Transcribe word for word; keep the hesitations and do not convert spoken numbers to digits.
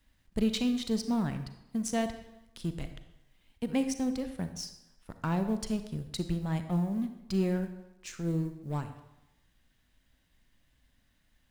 But he changed his mind and said, "Keep it. It makes no difference, for I will take you to be my own dear, true wife."